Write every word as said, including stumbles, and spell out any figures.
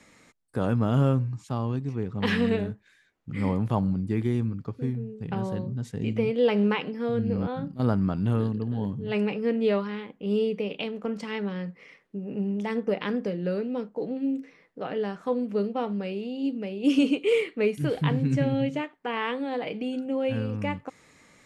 cởi mở hơn so với cái việc mà mình, mình ngồi trong phòng mình chơi game, mình coi phim thì nó sẽ Ồ, nó sẽ chị thấy lành mạnh hơn ừm, nữa. nó lành mạnh hơn, đúng rồi. Lành mạnh hơn nhiều ha. Ý thì em con trai mà, ừm, đang tuổi ăn tuổi lớn mà cũng gọi là không vướng vào mấy mấy mấy sự ăn chơi trác táng, rồi lại đi nuôi các Ừ. con.